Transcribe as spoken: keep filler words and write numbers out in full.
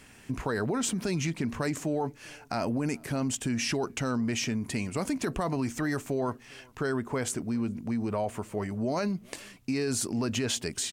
prayer. What are some things you can pray for uh, when it comes to short-term mission teams? Well, I think there are probably three or four prayer requests that we would we would offer for you. One is logistics.